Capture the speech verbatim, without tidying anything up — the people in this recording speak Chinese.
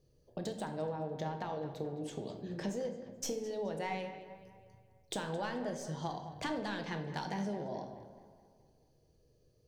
我就转个弯，我就要到我的租屋处了。嗯、可是其实我在转弯的时候，他们当然看不到，但是我